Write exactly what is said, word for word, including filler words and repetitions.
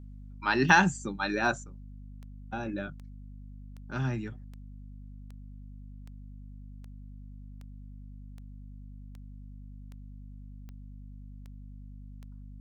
Malazo, malazo. Ala. Ay, Dios.